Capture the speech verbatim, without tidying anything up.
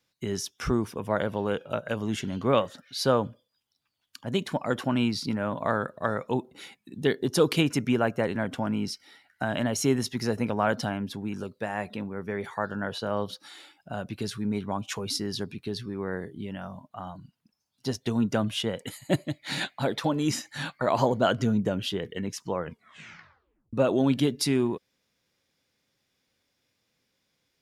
is proof of our evolu- uh, evolution and growth. So I think tw- our twenties, you know, are are oh, it's okay to be like that in our twenties. Uh, and I say this because I think a lot of times we look back and we're very hard on ourselves uh, because we made wrong choices or because we were, you know, um, just doing dumb shit. Our twenties are all about doing dumb shit and exploring. But when we get to